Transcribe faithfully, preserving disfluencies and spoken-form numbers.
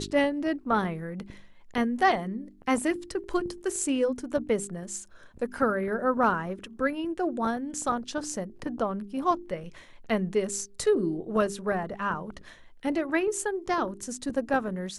watched and admired, and then, as if to put the seal to the business, the courier arrived, bringing the one Sancho sent to Don Quixote, and this, too, was read out, and it raised some doubts as to the governor's